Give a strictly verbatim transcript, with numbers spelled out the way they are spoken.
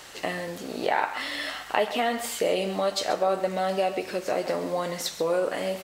And yeah, I can't say much about the manga because I don't want to spoil anything.